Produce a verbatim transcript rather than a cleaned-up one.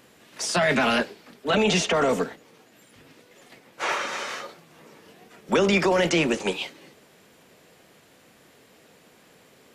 Sorry about it. Let me just start over. Will you go on a date with me?